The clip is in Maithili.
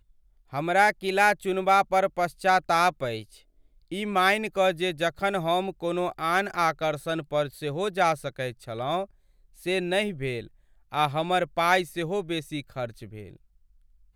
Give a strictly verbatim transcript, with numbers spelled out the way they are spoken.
हमरा किला चुनबा पर पश्चाताप अछि, ई मानि कऽ जे जखन हम कोनो आन आकर्षण पर सेहो जा सकैत छलहुँ से नहि भेल आ हमर पाइ सेहो बेसी खर्च भेल।